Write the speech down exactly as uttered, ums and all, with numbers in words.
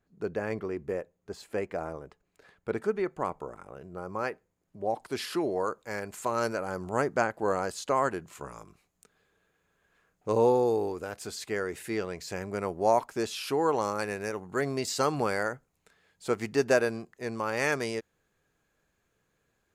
the dangly bit, this fake island. But it could be a proper island, and I might walk the shore and find that I'm right back where I started from. Oh, that's a scary feeling. Say, I'm going to walk this shoreline and it'll bring me somewhere. So if you did that in, in Miami,